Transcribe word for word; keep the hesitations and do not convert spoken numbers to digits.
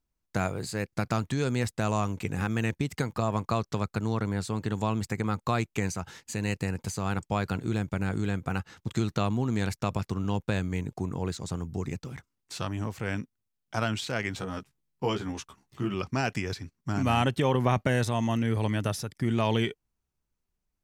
se, että tämä on työmies tää Lankinen. Hän menee pitkän kaavan kautta, vaikka nuori mies onkin on valmis tekemään kaikkeensa sen eteen, että saa aina paikan ylempänä ja ylempänä, mutta kyllä tämä on mun mielestä tapahtunut nopeammin kuin olisi osannut budjetoida. Sami Hofrén, älä nyt säkin sanoa, että olisin uskonut. Kyllä, mä tiesin. Mä, mä nyt joudun vähän peesaamaan Nyholmia tässä, että kyllä oli